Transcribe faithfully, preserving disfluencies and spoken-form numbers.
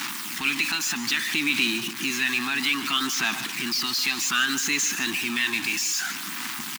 Political subjectivity is an emerging concept in social sciences and humanities.